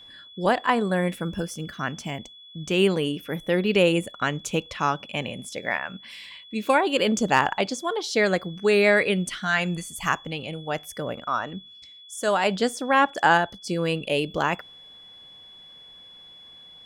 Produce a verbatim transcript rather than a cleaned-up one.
What I learned from posting content daily for thirty days on TikTok and Instagram. Before I get into that, I just want to share like where in time this is happening and what's going on. So I just wrapped up doing a Black